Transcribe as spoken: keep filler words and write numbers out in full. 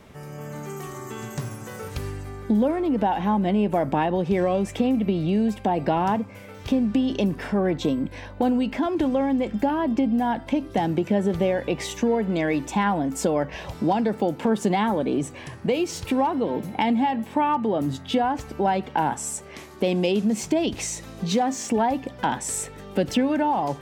Learning about how many of our Bible heroes came to be used by God can be encouraging when we come to learn that God did not pick them because of their extraordinary talents or wonderful personalities. They struggled and had problems just like us. They made mistakes just like us. But through it all,